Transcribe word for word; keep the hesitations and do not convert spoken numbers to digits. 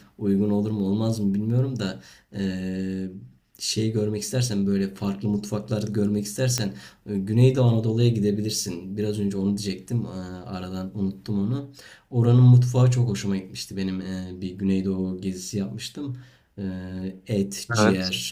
Uygun olur mu olmaz mı bilmiyorum da e, şey görmek istersen, böyle farklı mutfaklar görmek istersen e, Güneydoğu Anadolu'ya gidebilirsin. Biraz önce onu diyecektim. E, aradan unuttum onu. Oranın mutfağı çok hoşuma gitmişti. Benim e, bir Güneydoğu gezisi yapmıştım. E, et, Evet. ciğer,